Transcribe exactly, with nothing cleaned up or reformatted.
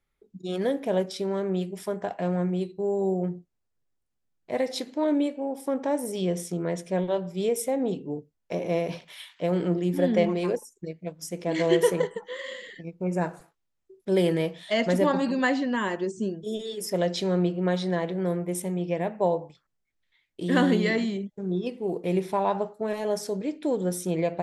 menina que ela tinha um amigo, fanta... é um amigo, era tipo um amigo fantasia, assim, mas que ela via esse amigo. É, é, é um um livro até Hum, meio assim, né, para você que é adolescente, qualquer coisa, ler, né? é Mas tipo é um amigo porque imaginário, assim. isso, ela tinha um amigo imaginário, o nome desse amigo era Bob. Ah, e E aí? o amigo, ele falava com ela sobre tudo, assim, ele